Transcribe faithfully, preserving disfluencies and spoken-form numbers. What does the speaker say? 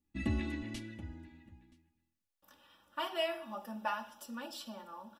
Hi there, welcome back to my channel.